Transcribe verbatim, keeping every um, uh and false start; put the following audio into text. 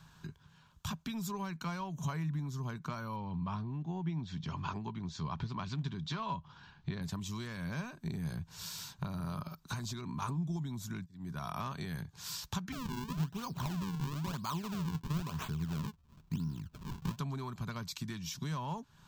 팥빙수로 할까요? 과일빙수로 할까요? 망고빙수죠. 망고빙수. 앞에서 말씀드렸죠? 예, 잠시 후에, 예, 아, 간식을 망고빙수를 드립니다. 예. 팥빙수 됐고요. 과일빙수, 망고빙수 너무 맛있어요. 그죠? 음, 어떤 분이 오늘 받아갈지 기대해 주시고요.